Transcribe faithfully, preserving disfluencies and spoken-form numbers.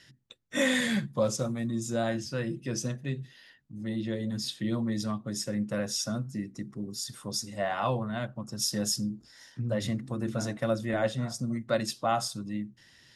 Posso amenizar isso aí, que eu sempre vejo aí nos filmes uma coisa que seria interessante, tipo, se fosse real, né? Acontecer assim, da gente Uhum. poder fazer aquelas viagens no hiperespaço,